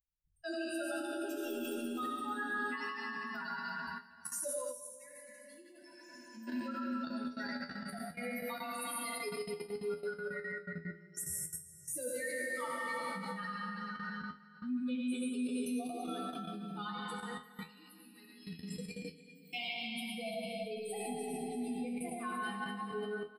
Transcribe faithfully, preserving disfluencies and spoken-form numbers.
Okay, so I'm thinking in one cat and drive. So whereas we were actually in Europe on the drive, there's obviously that they did the work of their groups. So there is an opportunity to have you can take it on in five different things, and then they send you, and you get to have your